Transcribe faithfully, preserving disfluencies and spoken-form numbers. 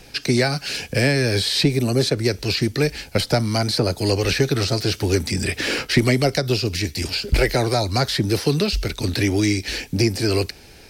que hi ha, eh, siguin el més aviat possible, està en mans de la col·laboració que nosaltres puguem tindre. O sigui, m'he marcat dos objectius. Recaudar el màxim de fondos per contribuir dintre de lo